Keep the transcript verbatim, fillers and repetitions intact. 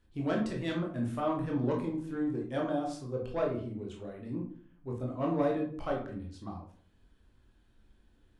He went to him and found him looking through the M S of the play he was writing with an unlighted pipe in his mouth.